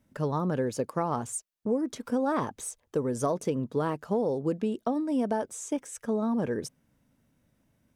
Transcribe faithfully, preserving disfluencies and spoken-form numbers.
kilometers across, were to collapse, the resulting black hole would be only about six kilometers.